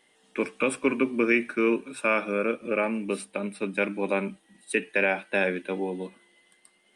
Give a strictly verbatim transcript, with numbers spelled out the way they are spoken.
Туртас курдук быһый кыыл сааһыары ыран быстан сылдьар буолан ситтэрээхтээбитэ буолуо